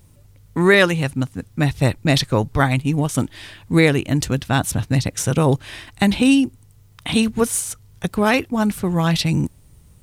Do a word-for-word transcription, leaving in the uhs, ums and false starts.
really have math- mathematical brain. He wasn't really into advanced mathematics at all. And he he was a great one for writing